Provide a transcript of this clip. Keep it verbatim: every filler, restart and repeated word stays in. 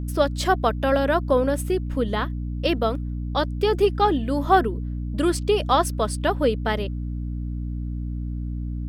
ସ୍ୱଚ୍ଛପଟ୍ଟଳର କୌଣସି ଫୁଲା ଏବଂ ଅତ୍ୟଧିକ ଲୁହରୁ ଦୃଷ୍ଟି ଅସ୍ପଷ୍ଟ ହୋଇପାରେ ।